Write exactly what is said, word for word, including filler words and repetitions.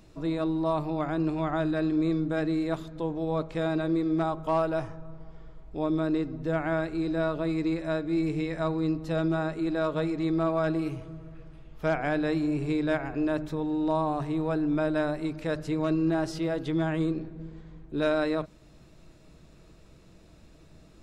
رضي الله عنه على المنبر يخطب، وكان مما قاله: ومن ادعى إلى غير أبيه أو انتمى إلى غير مواليه فعليه لعنة الله والملائكة والناس أجمعين لا يق